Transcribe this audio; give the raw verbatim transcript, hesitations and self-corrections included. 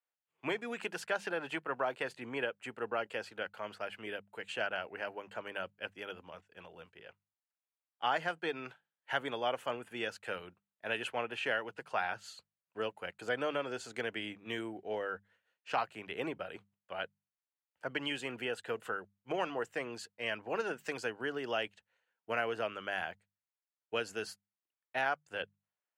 Maybe we could discuss it at a Jupiter Broadcasting meetup, jupiterbroadcasting.com slash meetup. Quick shout out. We have one coming up at the end of the month in Olympia. I have been having a lot of fun with V S Code, and I just wanted to share it with the class real quick, because I know none of this is going to be new or shocking to anybody, but I've been using V S Code for more and more things, and one of the things I really liked when I was on the Mac was this app that